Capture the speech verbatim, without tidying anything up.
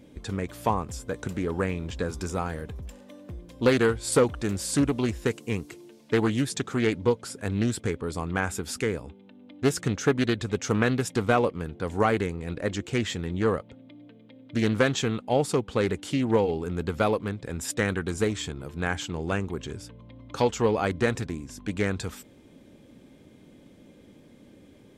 to make fonts that could be arranged as desired. Later, soaked in suitably thick ink, they were used to create books and newspapers on massive scale. This contributed to the tremendous development of writing and education in Europe. The invention also played a key role in the development and standardization of national languages. Cultural identities began to